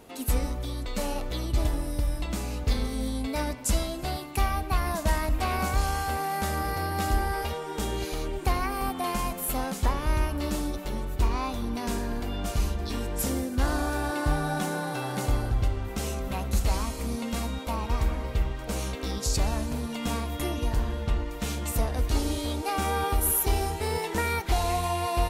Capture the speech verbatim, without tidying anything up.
気づいている命にかなわないただそばにいたいのいつも泣きたくなったら一緒に泣くよそう気が済むまで